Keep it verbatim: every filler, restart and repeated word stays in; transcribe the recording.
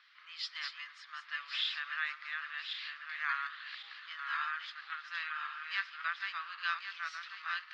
Niżnia więc Mateusz Szemrajger gra głównie na różnego rodzaju jak bardzo łyga i strumek.